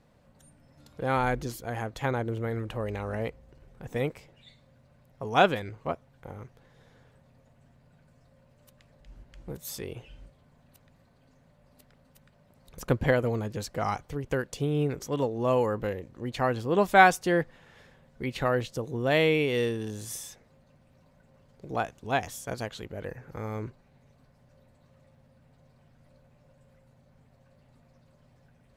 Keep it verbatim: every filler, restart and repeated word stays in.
Now I just I have ten items in my inventory now, right? I think. eleven. What? Um, let's see. Let's compare the one I just got. three thirteen. It's a little lower, but it recharges a little faster. Recharge delay is le less. That's actually better. Um,